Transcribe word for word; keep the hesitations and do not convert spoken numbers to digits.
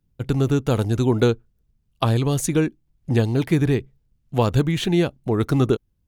കിട്ടുന്നത് തടഞ്ഞതുകൊണ്ട് അയൽവാസികൾ ഞങ്ങൾക്കെതിരെ വധഭീഷണിയാ മുഴക്കുന്നത്.